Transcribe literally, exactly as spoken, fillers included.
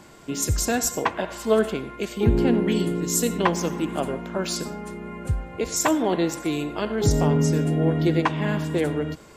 Be successful at flirting if you can read the signals of the other person. If someone is being unresponsive or giving half their reply,